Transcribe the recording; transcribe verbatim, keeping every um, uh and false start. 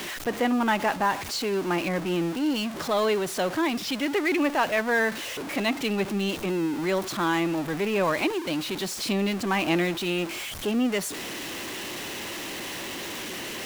But then when I got back to my Airbnb, Chloe was so kind. She did the reading without ever connecting with me in real time over video or anything. She just tuned into my energy, gave me this